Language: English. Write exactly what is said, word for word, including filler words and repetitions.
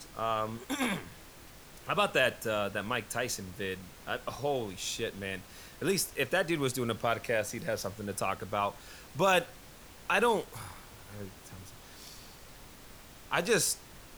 Um, how about that uh, that Mike Tyson vid? I, holy shit, man. At least if that dude was doing a podcast, he'd have something to talk about. But I don't... I just...